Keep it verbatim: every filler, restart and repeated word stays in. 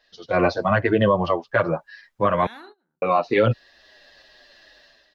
O sea, la semana que viene vamos a buscarla. Bueno, vamos a la graduación.